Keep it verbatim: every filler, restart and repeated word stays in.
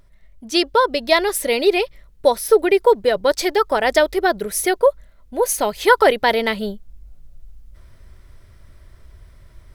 ଜୀବବିଜ୍ଞାନ ଶ୍ରେଣୀରେ ପଶୁଗୁଡ଼ିକୁ ବ୍ୟବଚ୍ଛେଦ କରାଯାଉଥିବା ଦୃଶ୍ୟକୁ ମୁଁ ସହ୍ୟ କରିପାରେ ନାହିଁ।